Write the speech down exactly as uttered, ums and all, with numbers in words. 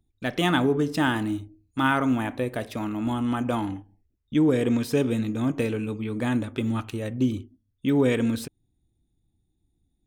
Latin awobi cani maro ngwete ka cono mon madongo. Yoweri Museveni dong otelo lobo Uganda pi mwaka adi. Yoweri Museveni